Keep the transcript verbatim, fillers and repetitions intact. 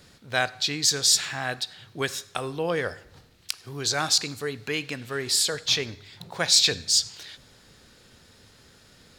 that Jesus had with a lawyer who was asking very big and very searching questions.